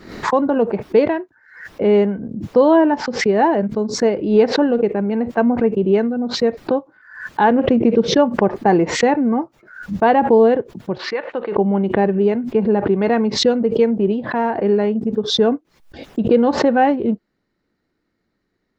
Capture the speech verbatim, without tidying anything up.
fondo lo que esperan en toda la sociedad. Entonces, y eso es lo que también estamos requiriendo, ¿no es cierto?, a nuestra institución, fortalecernos para poder, por cierto, que comunicar bien, que es la primera misión de quien dirija en la institución, y que no se vaya